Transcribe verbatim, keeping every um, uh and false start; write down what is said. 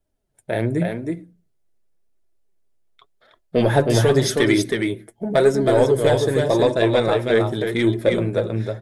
فاهمني؟ فاهمني؟ ومحدش راضي ومحدش راضي يشتريه. يشتريه. هما لازم هما يقعدوا لازم فيه يقعدوا عشان فيه عشان يطلعوا يطلعوا تقريبا تقريبا العفريت اللي فيه العفريت والكلام والكلام ده. ده.